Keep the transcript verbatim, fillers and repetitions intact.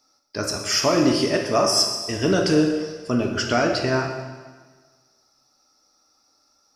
Das abscheuliche Etwas erinnerte von der Gestalt her